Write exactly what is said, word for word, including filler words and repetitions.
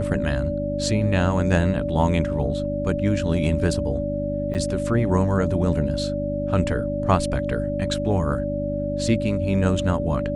different man, seen now and then at long intervals, but usually invisible, is the free roamer of the wilderness, hunter, prospector, explorer, seeking he knows not what.